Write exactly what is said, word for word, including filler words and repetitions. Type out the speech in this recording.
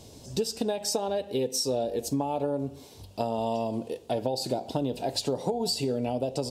disconnects on it. It's uh, it's modern. Um, I've also got plenty of extra hose here now. That doesn't